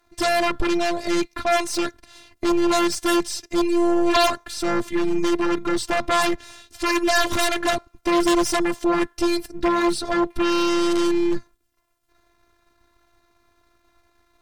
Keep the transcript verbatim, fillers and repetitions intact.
They're putting on a concert in the United States, in New York. So if you're in the neighborhood, go stop by. Third night of Hanukkah, Thursday, December fourteenth. Doors open.